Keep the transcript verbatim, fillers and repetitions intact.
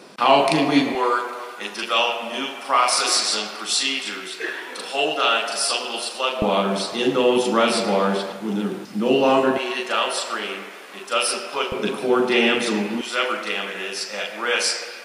How can we work and develop new processes and procedures to hold on to some of those floodwaters in those reservoirs when they're no longer needed downstream? It doesn't put the core dams or whose ever dam it is at risk